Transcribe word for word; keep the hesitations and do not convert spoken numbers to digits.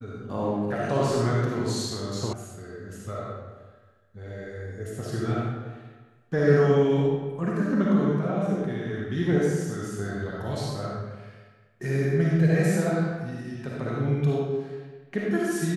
Ok. catorce metros eh, sobre esta, eh, esta ciudad. Pero ahorita que me comentabas de que vives este, en la costa, eh, me interesa y, y te pregunto, ¿qué percibes